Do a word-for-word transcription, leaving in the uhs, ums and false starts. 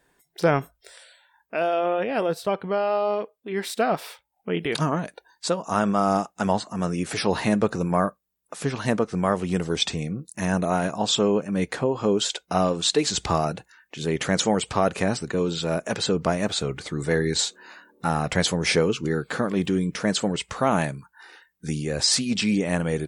So, uh, yeah, let's talk about your stuff. What do you do? All right. So I'm uh I'm also I'm on the official handbook of the Mar official handbook of the Marvel Universe team, and I also am a co-host of Stasis Pod, which is a Transformers podcast that goes uh, episode by episode through various uh Transformers shows. We are currently doing Transformers Prime, the uh, C G animated